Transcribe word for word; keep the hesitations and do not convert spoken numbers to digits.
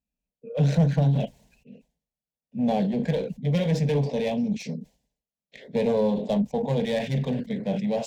No, yo creo, yo creo que sí te gustaría mucho, pero tampoco deberías ir con expectativas